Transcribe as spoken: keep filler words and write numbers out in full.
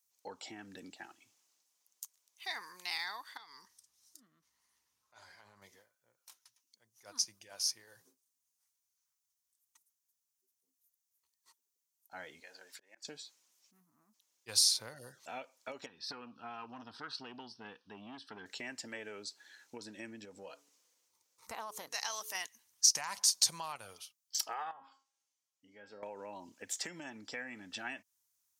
or Camden County? Hmm, now, hmm. hmm. I'm going to make a, a gutsy hmm. guess here. All right, you guys ready for the answers? Mm-hmm. Yes, sir. Uh, okay, so uh, one of the first labels that they used for their canned tomatoes was an image of what? The elephant. The elephant. Stacked tomatoes. Ah, you guys are all wrong. It's two men carrying a giant